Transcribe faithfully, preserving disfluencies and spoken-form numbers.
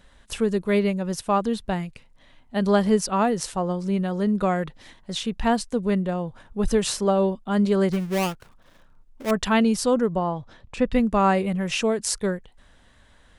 through the grating of his father's bank, and let his eyes follow Lena Lingard as she passed the window with her slow, undulating walk, or Tiny Soderball tripping by in her short skirt.